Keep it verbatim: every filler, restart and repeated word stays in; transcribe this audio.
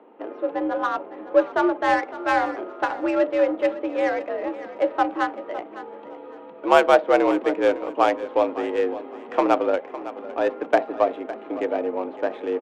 within the lab with some of their experiments that we were doing just a year ago is fantastic. My advice to anyone thinking of applying to Swansea is come and have a look. It's the best advice you can give anyone, especially